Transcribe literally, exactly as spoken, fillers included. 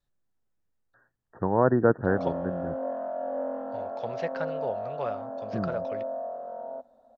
병아리가 잘 검, 먹는 약. 어, 검색하는 거 없는 거야. 검색하다 음. 걸리.